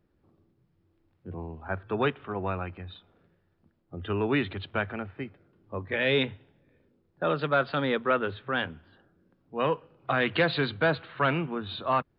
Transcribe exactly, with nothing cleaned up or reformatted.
It'll have to wait for a while, I guess. Until Louise gets back on her feet. Okay. Tell us about some of your brother's friends. Well, I guess his best friend was Art